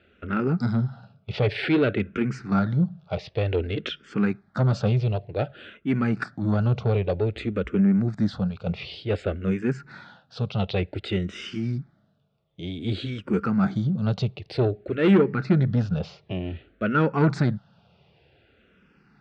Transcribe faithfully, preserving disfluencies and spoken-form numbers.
another. Uh-huh. If I feel that it brings value, I spend on it. So like kama saizi unakunga, hii mic, we were not worried about you, but when we move this one, we can hear some noises. So tunatry kuchange hii, hii, hii kwe kama hii, unacheki. So kuna hiyo, but hiyo ni business. Mm. But now outside,